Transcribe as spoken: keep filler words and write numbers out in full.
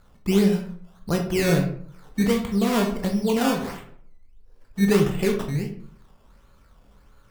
Dear, my dear, you don't love anyone else. You don't hate me.